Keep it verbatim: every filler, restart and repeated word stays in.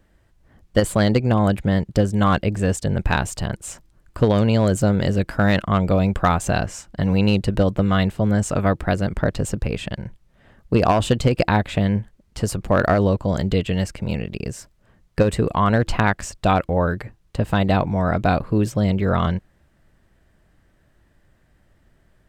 This land acknowledgement does not exist in the past tense. Colonialism is a current ongoing process, and we need to build the mindfulness of our present participation. We all should take action to support our local Indigenous communities. Go to honor tax dot org to find out more about whose land you're on